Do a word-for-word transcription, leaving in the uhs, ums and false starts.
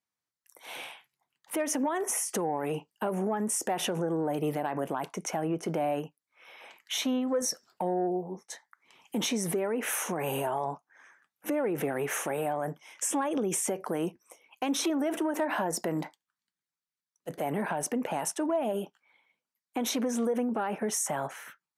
There's one story of one special little lady that I would like to tell you today. She was old, and she's very frail, very, very frail and slightly sickly, and she lived with her husband. But then her husband passed away, and she was living by herself.